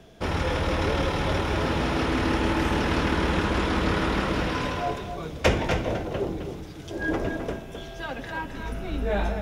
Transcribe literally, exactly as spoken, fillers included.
Zo, daar gaat hij. Ja.